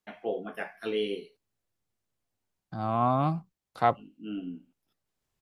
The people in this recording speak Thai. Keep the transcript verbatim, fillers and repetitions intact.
โผล่มาจากทะเลอ๋อครับอืม